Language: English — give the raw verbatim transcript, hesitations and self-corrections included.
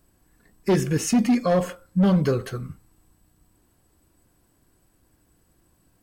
is the city of Nondalton.